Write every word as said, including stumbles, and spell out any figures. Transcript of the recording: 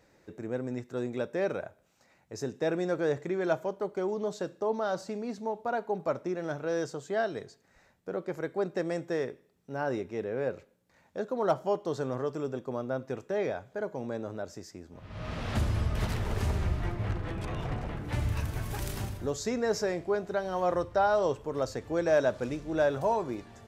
el primer ministro de Inglaterra. Es el término que describe la foto que uno se toma a sí mismo para compartir en las redes sociales, pero que frecuentemente nadie quiere ver. Es como las fotos en los rótulos del comandante Ortega, pero con menos narcisismo. Los cines se encuentran abarrotados por la secuela de la película El Hobbit.